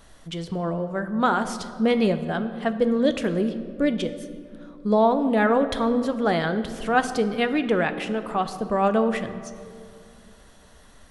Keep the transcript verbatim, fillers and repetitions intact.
Bridges, moreover, must, many of them, have been literally bridges, long, narrow tongues of land thrust in every direction across the broad oceans.